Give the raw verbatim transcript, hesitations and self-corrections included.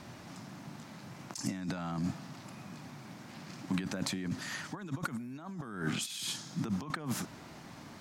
And um, we'll get that to you. We're in the book of Numbers, the book of